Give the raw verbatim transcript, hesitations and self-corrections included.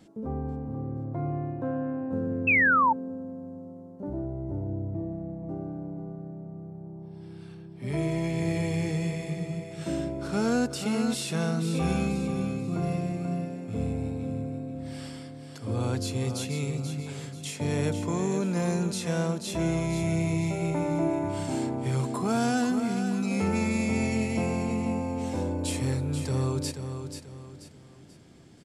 雨和天相依偎，多接近却不能交集。有关于你，全都